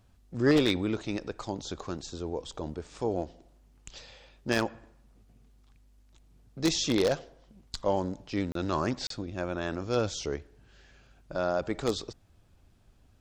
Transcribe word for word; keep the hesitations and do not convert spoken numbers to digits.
Really, we're looking at the consequences of what's gone before. Now, this year, on June the ninth, we have an anniversary, uh, because